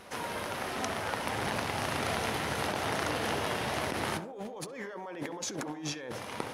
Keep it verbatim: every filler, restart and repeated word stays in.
Вот, смотри, какая маленькая машинка выезжает.